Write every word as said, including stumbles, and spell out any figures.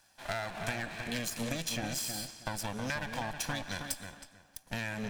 Uh, they used leeches as a medical treatment. And